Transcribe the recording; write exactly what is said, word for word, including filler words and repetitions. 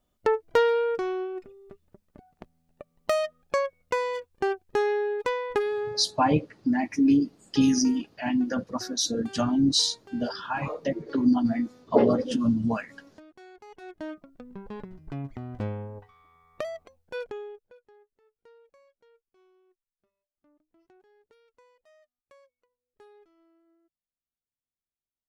Spike, Natalie, Casey, and the Professor joins the high-tech tournament, A Virtual World.